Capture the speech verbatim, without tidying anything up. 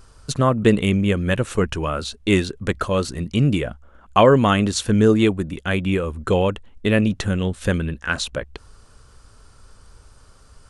has not been a mere metaphor to us is because in India, our mind is familiar with the idea of God in an eternal feminine aspect.